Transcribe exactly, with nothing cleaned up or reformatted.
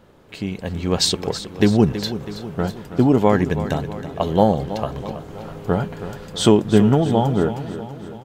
and U S support. They wouldn't, right? They would have already been done a long time ago, right? So they're no longer